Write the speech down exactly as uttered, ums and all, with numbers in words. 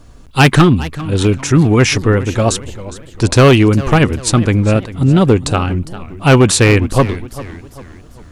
I come, as a true worshipper of the gospel, to tell you in private something that another time I would say in public.